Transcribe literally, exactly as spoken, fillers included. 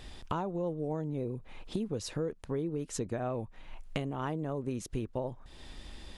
I will warn you, he was hurt three weeks ago, and I know these people.